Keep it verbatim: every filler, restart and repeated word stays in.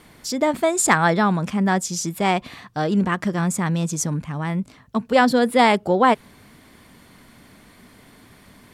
值得分享啊，让我们看到其实在呃一零八课纲下面，其实我们台湾哦，不要说在国外。